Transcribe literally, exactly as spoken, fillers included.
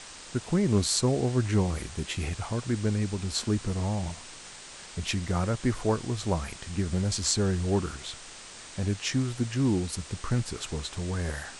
The queen was so overjoyed that she had hardly been able to sleep at all, and she got up before it was light to give the necessary orders, and to choose the jewels that the princess was to wear.